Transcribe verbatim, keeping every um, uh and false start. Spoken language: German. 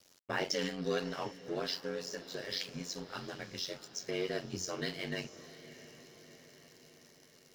Weiterhin wurden auch Vorstöße zur Erschließung anderer Geschäftsfelder wie Sonnenenergie